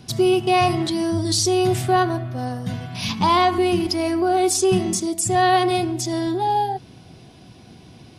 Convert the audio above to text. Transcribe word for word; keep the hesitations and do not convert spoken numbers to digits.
Speak angels, sing from above. Everyday words seem to turn into love.